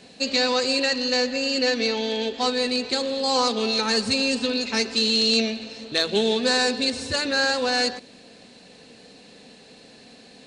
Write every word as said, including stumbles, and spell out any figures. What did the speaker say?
وإلى الذين من قبلك الله العزيز الحكيم له ما في السماوات